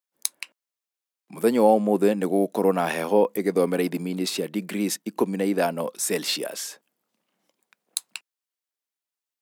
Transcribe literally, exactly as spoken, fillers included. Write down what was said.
Mũthenya wa ũmũthĩ nĩ gũgũkorwo na heho ĩgĩthomera ithimi-inĩ cia degrees ikũmi na ithano Celsius.